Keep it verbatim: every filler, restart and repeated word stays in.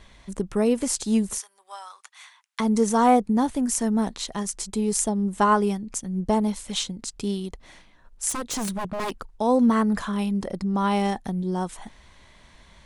the bravest youths in the world, and desired nothing so much as to do some valiant and beneficent deed, such as would make all mankind admire and love him.